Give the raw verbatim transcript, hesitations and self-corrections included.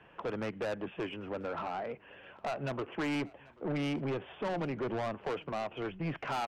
to make bad decisions when they're high. Uh, number three, we, we have so many good law enforcement officers. These cops